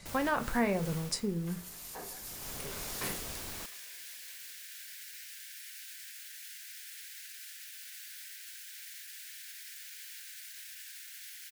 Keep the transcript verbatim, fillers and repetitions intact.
Why not pray a little, too?